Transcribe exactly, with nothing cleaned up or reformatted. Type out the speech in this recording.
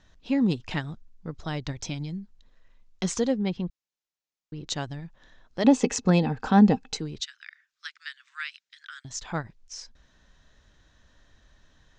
"Hear me, Count," replied D'Artagnan. "Instead of making to each other, let us explain our conduct to each other, like men of right and honest hearts."